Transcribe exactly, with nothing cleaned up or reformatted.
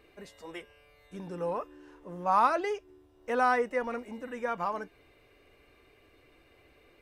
పరిస్తుంది. ఇందులో వాలి ఎలా అయితే మనం ఇంద్రుడిగా భావన